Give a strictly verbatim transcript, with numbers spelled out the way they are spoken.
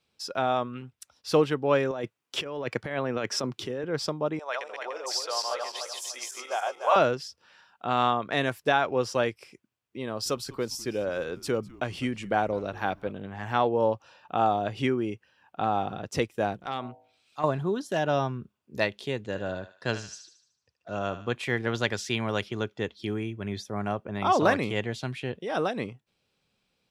um, Soulja Boy like kill like apparently like some kid or somebody like in the woods. So I'm like interested to see who that was, um, and if that was like you know subsequent to the to a, a huge battle that happened, and how will uh, Huey uh, take that? Um, oh, and who was that um that kid that uh because. Uh, Butcher, there was like a scene where like he looked at Huey when he was thrown up, and then he oh, saw Lenny. a kid or some shit. Yeah, Lenny.